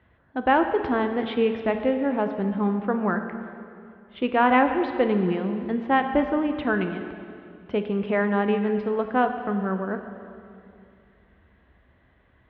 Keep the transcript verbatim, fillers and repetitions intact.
About the time that she expected her husband home from work, she got out her spinning wheel and sat busily turning it, taking care not even to look up from her work.